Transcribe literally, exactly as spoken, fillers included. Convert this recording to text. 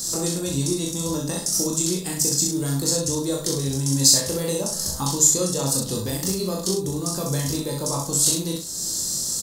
Variant में ये भी देखने को मिलता है four G B and six G B RAM के साथ, जो भी आपके रेडमी में सेट बैठेगा आप उसके और जा सकते हो। बैटरी की बात करूँ, दोनों का बैटरी बैकअप आपको सेम देख